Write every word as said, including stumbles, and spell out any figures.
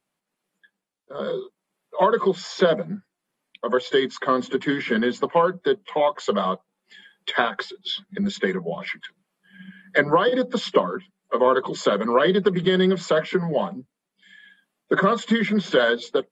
Uh, Article seven of our state's constitution is the part that talks about taxes in the state of Washington. And right at the start of Article seven, right at the beginning of Section one, the Constitution says that